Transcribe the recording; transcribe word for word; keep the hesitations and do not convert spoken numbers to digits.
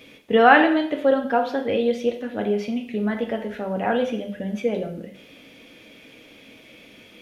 Probablemente fueron causas de ello ciertas variaciones climáticas desfavorables y la influencia del hombre.